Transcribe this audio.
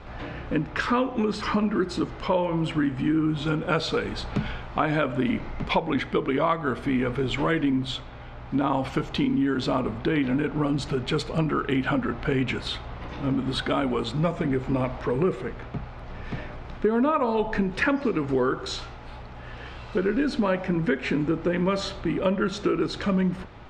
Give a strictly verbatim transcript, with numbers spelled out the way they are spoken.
and countless hundreds of poems, reviews, and essays. I have the published bibliography of his writings, now fifteen years out of date, and it runs to just under eight hundred pages. I mean, this guy was nothing if not prolific. They are not all contemplative works, but it is my conviction that they must be understood as coming